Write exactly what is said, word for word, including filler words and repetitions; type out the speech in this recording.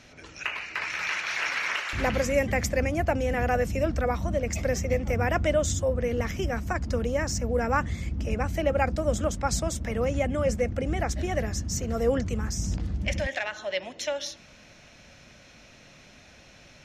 La presidenta extremeña también ha agradecido el trabajo del expresidente Vara, pero sobre la gigafactoría aseguraba que va a celebrar todos los pasos, pero ella no es de primeras piedras, sino de últimas. Esto es el trabajo de muchos